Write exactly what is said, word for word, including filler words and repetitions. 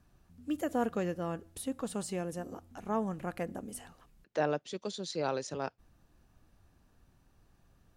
Mitä tarkoitetaan psykososiaalisella rauhan rakentamisella? Tällä psykososiaalisella